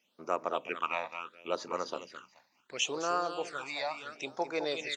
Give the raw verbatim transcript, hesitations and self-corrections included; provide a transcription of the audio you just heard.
da para preparar la Semana Santa? Pues una cofradía, el tiempo que necesita